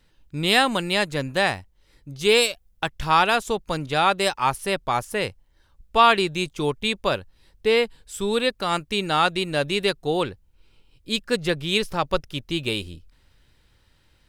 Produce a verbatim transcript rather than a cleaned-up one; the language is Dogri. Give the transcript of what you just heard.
नेहा मन्नेआ जंदा ऐ जे ठारां सौ पंजाह् दे आस्सै-पास्सै, प्हाड़ी दी चोटी पर ते सूर्यकांति नांऽ दी नदी दे कोल इक जगीर स्थापत कीती गेई ही।